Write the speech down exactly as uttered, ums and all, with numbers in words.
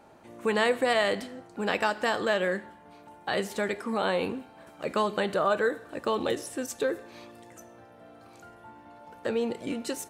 When I read, when I got that letter, I started crying. I called my daughter, I called my sister. I mean, you just,